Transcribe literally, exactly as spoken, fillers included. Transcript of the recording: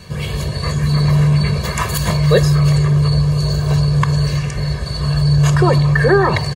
What? Good girl.